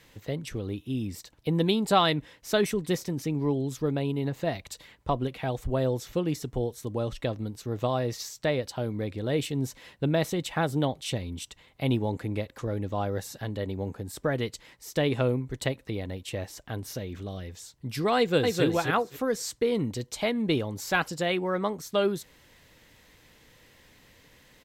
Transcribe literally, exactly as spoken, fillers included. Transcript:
eventually eased. In the meantime, social distancing rules remain in effect. Public Health Wales fully supports the Welsh Government's revised stay-at-home regulations. The message has not changed. Anyone can get coronavirus and anyone can spread it. Stay home, protect the N H S and save lives. Drivers, Drivers who were out for a spin to Tenby on Saturday were amongst those